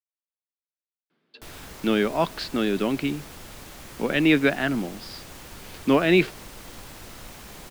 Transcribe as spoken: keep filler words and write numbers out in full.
nor your ox, nor your donkey, or any of your animals, nor any